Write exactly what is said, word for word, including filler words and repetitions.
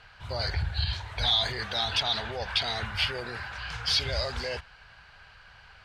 Like down here, downtown, the Warp Town, you feel me? See that ugly ass